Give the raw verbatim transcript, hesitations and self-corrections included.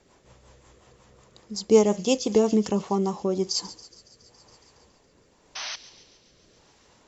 сбер а где тебя в микрофон находится